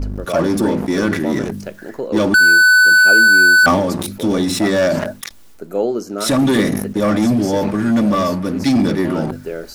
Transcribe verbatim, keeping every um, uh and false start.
考虑做别的职业，要不然后做一些相对比较灵活、不是那么稳定的这种